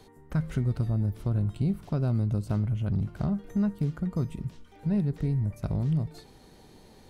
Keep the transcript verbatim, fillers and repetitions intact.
Tak przygotowane foremki wkładamy do zamrażalnika na kilka godzin, najlepiej na całą noc.